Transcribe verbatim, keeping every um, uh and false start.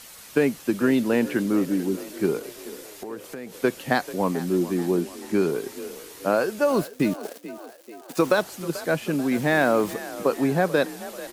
think the Green Lantern movie was good, or think the Catwoman movie was good. Uh, those people. So that's the discussion we have, but we have that